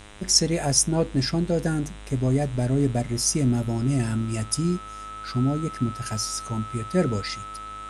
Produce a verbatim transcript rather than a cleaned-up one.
یک سری اسناد نشان دادند که باید برای بررسی موانع امنیتی شما یک متخصص کامپیوتر باشید.